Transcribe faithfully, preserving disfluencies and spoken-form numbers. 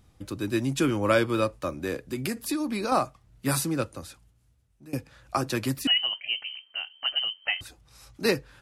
で、で、日曜日もライブだったんで、で、月曜日が休みだったんですよ。で、あ、じゃあ月曜日で、